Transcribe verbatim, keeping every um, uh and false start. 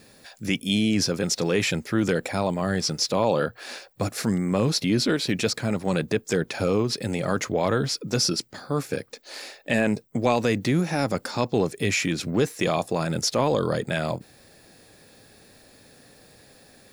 the ease of installation through their Calamares installer. But for most users who just kind of want to dip their toes in the Arch waters, this is perfect. And while they do have a couple of issues with the offline installer right now,